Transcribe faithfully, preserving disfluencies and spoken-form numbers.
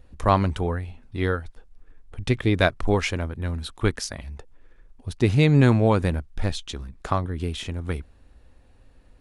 promontory, the earth, particularly that portion of it known as quicksand, was to him no more than a pestilent congregation of vapor.